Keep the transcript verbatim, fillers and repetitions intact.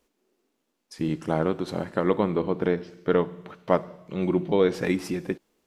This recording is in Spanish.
Sí, claro, tú sabes que hablo con dos o tres, pero pues para un grupo de seis, siete.